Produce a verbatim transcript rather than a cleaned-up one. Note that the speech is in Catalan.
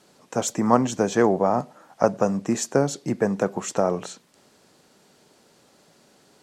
Testimonis de Jehovà, adventistes i pentecostals.